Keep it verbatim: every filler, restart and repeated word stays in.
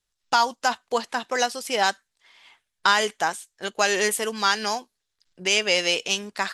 pautas puestas por la sociedad altas, el cual el ser humano debe de encajar